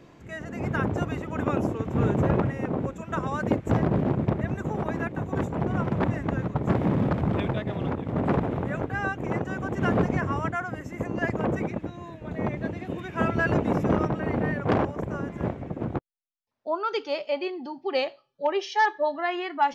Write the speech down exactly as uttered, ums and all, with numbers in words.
এসে দেখি তার চেয়েও বেশি পরিমাণ স্রোত রয়েছে, মানে প্রচণ্ড হাওয়া দিচ্ছে। এমনি খুব ওয়েদারটা খুবই সুন্দর, আমরা খুবই এনজয় করছি। ঢেউটা কেমন হচ্ছে? ঢেউটা এনজয় করছি, তার থেকে হাওয়াটা আরও বেশি এনজয় করছি। কিন্তু মানে এটা দেখে খুবই খারাপ লাগলো, বিশ্ব বাংলার এটা এরকম অবস্থা হয়েছে। অন্যদিকে এদিন দুপুরে ওড়িশার ভোগরাইয়ের